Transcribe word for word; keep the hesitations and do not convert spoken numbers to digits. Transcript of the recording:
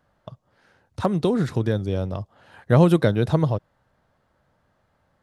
他们都是抽电子烟的，然后就感觉他们好